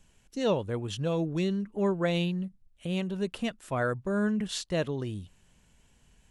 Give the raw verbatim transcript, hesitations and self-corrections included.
Still there was no wind or rain, and the campfire burned steadily.